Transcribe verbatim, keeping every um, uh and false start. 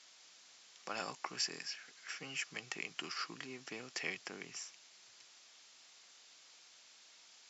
but at all cruises, French entered into truly veiled territories.